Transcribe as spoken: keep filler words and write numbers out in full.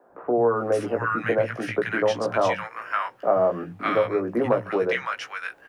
four and maybe have a few connections, but you don't know how. Um, you don't really do much with it.